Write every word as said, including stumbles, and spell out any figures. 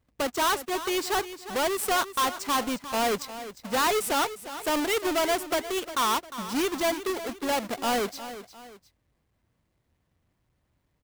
पचास प्रतिशत वन से आच्छादित अछि, जाहि सँ समृद्ध वनस्पति आ जीव जंतु उपलब्ध अछि।